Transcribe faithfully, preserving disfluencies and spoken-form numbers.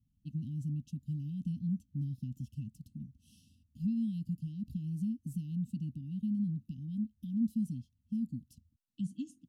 also mit Schokolade und Nachhaltigkeit zu tun. Höhere Kakaopreise seien für die Bäuerinnen und Bauern an und für sich ja gut. Es ist